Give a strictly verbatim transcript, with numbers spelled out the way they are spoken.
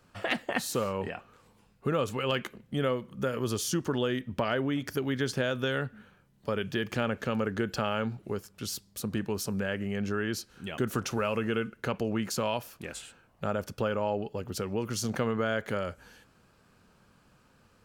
So yeah. Who knows? Like, you know, that was a super late bye week that we just had there, but it did kind of come at a good time with just some people with some nagging injuries. Yep. Good for Terrell to get a couple weeks off. Yes. Not have to play at all. Like we said, Wilkerson coming back. Uh,